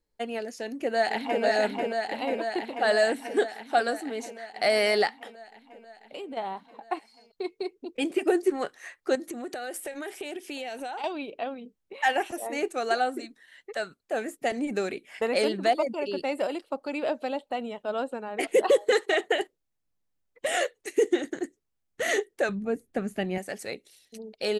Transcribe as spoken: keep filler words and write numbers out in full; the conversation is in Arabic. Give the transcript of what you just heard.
يعني علشان كده احنا حلو غيرنا حلو حلو حلو خلاص خلاص ماشي. آه لا، ايه ده؟ انتي كنت م... كنت متوسمة خير فيها صح؟ قوي قوي انا يعني. حسيت والله العظيم. طب طب استني دوري. ده انا كنت البلد بفكر، كنت ال... عايزه اقولك فكري بقى في بلد تانية، خلاص انا عرفت. طب بص، طب استني هسأل سؤال.